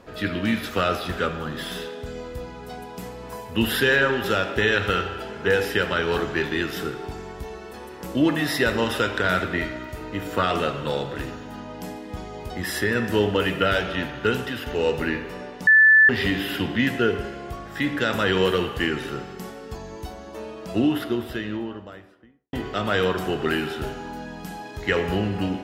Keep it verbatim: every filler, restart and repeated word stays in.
de Luiz Vaz de Camões. Dos céus à terra desce a maior beleza, une-se a nossa carne e fala nobre. E sendo a humanidade dantes pobre, hoje subida fica a maior alteza. Busca o Senhor mais rico a maior pobreza, que ao mundo